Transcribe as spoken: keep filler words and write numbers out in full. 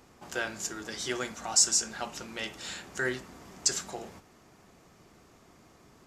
them through the healing process and help them make very difficult